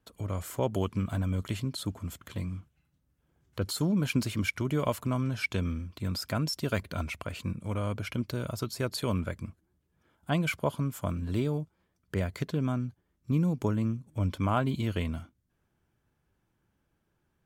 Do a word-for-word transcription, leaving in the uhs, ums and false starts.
oder Vorboten einer möglichen Zukunft klingen. Dazu mischen sich im Studio aufgenommene Stimmen, die uns ganz direkt ansprechen oder bestimmte Assoziationen wecken. Eingesprochen von Leo, Bär Kittelmann, Nino Bulling und Mali Irene.